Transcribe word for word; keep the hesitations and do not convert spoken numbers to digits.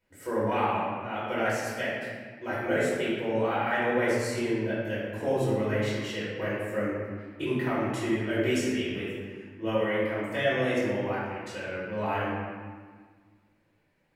for a while, uh, but I suspect, like most people, I, I always assumed that the causal relationship went from income to obesity, with lower income families more likely to rely on